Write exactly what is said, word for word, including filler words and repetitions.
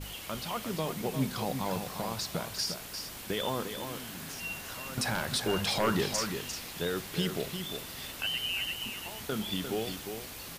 I'm talking about what we call our prospects. They aren't contacts or targets. They're people. Them people